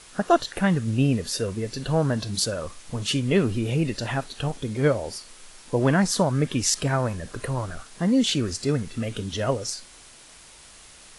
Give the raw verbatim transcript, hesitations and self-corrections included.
I thought it kind of mean of Sylvia to torment him so, when she knew he hated to have to talk to girls. But when I saw Mickey scowling at the corner, I knew she was doing it to make him jealous.